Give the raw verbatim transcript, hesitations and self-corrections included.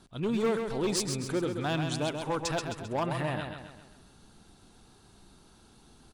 A New York policeman could have managed that quartet with one hand.